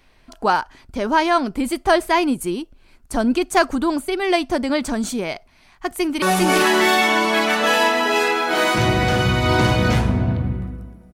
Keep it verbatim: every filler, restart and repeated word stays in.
과 대화형 디지털 사이니지, 전기차 구동 시뮬레이터 등을 전시해 학생들이 학생들이